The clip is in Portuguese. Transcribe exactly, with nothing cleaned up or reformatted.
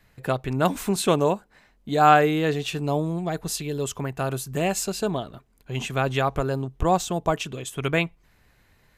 backup não funcionou. E aí a gente não vai conseguir ler os comentários dessa semana. A gente vai adiar para ler no próximo parte dois, tudo bem?